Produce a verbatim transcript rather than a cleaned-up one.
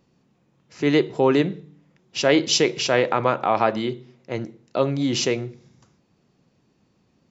Philip Hoalim Syed Sheikh Syed Ahmad Al Hadi and Ng Yi Sheng